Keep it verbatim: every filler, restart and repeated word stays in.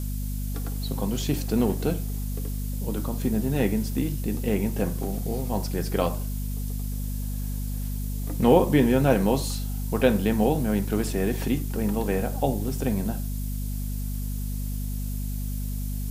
Så kan du skifte noter, og du kan finne din egen stil, din egen tempo og vanskelighetsgrad. Nå begynner vi å nærme oss vårt endelige mål med å improvisere fritt og involvere alle strengene.